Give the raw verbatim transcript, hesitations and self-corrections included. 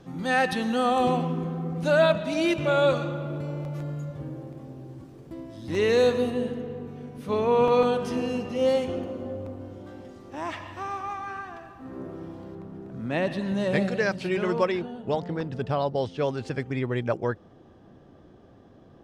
Imagine all the people living for today. Imagine that. And good afternoon, everybody. Welcome into the Town Hall Ball Show on the Civic Media Radio Network.